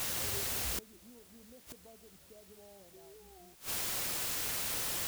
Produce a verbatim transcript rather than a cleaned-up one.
You, you missed the budget and schedule, and uh, you,